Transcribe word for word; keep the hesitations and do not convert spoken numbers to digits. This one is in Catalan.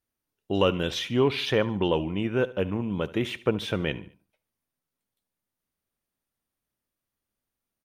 La nació sembla unida en un mateix pensament.